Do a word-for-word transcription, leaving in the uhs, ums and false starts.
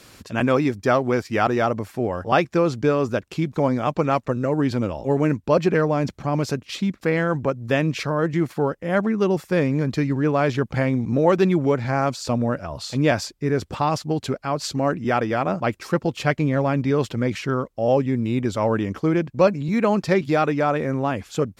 And I know you've dealt with yada yada before, like those bills that keep going up and up for no reason at all. Or when budget airlines promise a cheap fare, but then charge you for every little thing until you realize you're paying more than you would have somewhere else. And yes, it is possible to outsmart yada yada, like triple checking airline deals to make sure all you need is already included. But you don't take yada yada in life. So